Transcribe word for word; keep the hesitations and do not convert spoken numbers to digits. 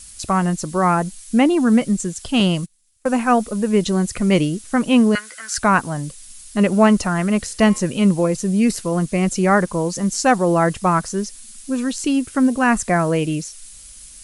correspondence abroad, many remittances came for the help of the Vigilance Committee from England and Scotland, and at one time an extensive invoice of useful and fancy articles in several large boxes was received from the Glasgow ladies.